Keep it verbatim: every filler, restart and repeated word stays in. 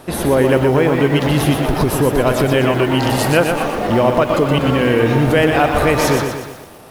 soit élaboré en deux mille dix-huit pour que ce soit opérationnel en deux mille dix-neuf. Il n'y aura pas de commune nouvelle après cette